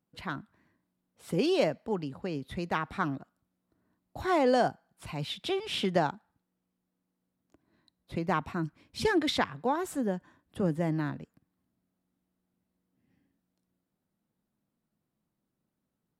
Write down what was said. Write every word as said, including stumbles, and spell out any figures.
唱，谁也不理会崔大胖了。快乐才是真实的。崔大胖像个傻瓜似的坐在那里。